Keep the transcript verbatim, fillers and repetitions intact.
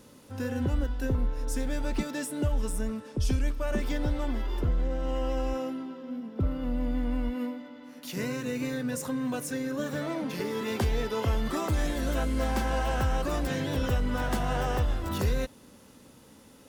Derin ümittің, себебі кеудесін алғызың, жүрек бар екенін ұмыттың. Керек емес қымбат сыйлығың, керек еді оған көңіл ғана, көңіл ғана.